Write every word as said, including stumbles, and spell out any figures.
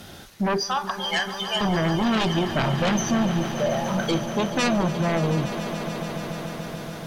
Le centre est actuellement dirigé par Vincent Duterre et Stéphane Jarry.